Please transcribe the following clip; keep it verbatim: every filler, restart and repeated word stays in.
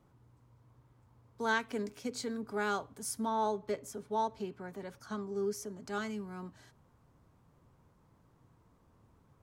Blackened kitchen grout, the small bits of wallpaper that have come loose in the dining room,